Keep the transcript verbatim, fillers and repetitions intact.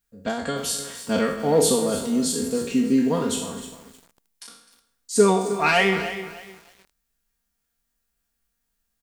backups that are also lefties if their Q B one is one. So I